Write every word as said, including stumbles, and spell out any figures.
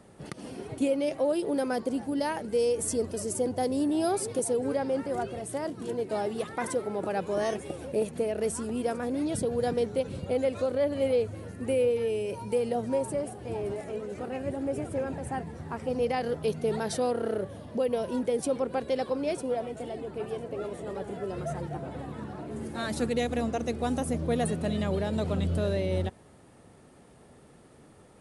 Tiene hoy una matrícula de ciento sesenta niños que seguramente va a crecer, tiene todavía espacio como para poder este, recibir a más niños, seguramente en el correr de, de, de los meses, eh, en el correr de los meses se va a empezar a generar este, mayor bueno, intención por parte de la comunidad y seguramente el año que viene tengamos una matrícula más alta. Ah, yo quería preguntarte cuántas escuelas se están inaugurando con esto de la